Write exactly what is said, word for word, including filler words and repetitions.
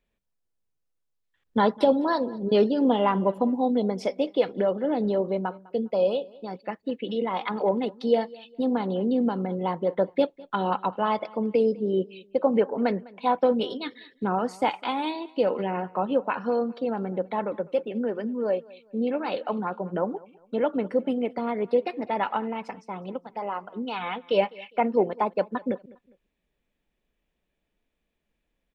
Nói chung á, nếu như mà làm work from home thì mình sẽ tiết kiệm được rất là nhiều về mặt kinh tế, nhờ các chi phí đi lại, ăn uống này kia. Nhưng mà nếu như mà mình làm việc trực tiếp ờ, offline tại công ty thì cái công việc của mình theo tôi nghĩ nha, nó sẽ kiểu là có hiệu quả hơn khi mà mình được trao đổi trực tiếp giữa người với người. Như lúc này ông nói cũng đúng. Nhiều lúc mình cứ ping người ta rồi chưa chắc người ta đã online sẵn sàng, những lúc người ta làm ở nhà á kìa, tranh thủ người ta chợp mắt được.